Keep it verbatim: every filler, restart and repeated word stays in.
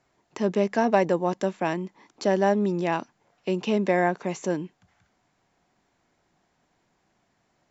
Tribeca by the Waterfront Jalan Minyak and Canberra Crescent